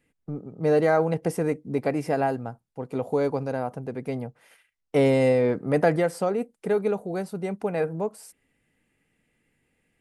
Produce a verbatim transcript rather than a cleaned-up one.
m- me daría una especie de, de caricia al alma, porque lo jugué cuando era bastante pequeño. Eh, Metal Gear Solid, creo que lo jugué en su tiempo en Xbox.